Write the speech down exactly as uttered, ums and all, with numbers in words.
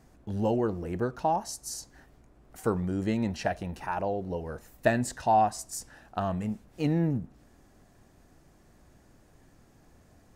lower labor costs for moving and checking cattle, lower fence costs, um, and in